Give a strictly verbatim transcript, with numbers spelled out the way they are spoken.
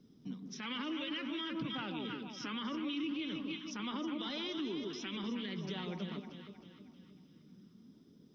සමහරු වෙනත් මාතෘකාවක, සමහරු මිරිකිනවා, සමහරු බයදු, සමහරු ලැජ්ජාවටපත්.